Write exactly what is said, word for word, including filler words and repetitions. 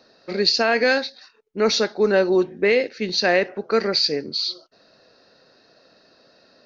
rissagues no s'ha conegut bé fins a èpoques recents.